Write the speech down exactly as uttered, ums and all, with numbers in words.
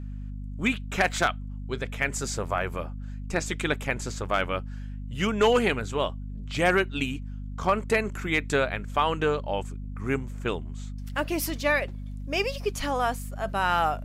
We catch up with a cancer survivor, testicular cancer survivor. You know him as well, Jared Lee, content creator and founder of Grim Films. Okay, so Jared, maybe you could tell us about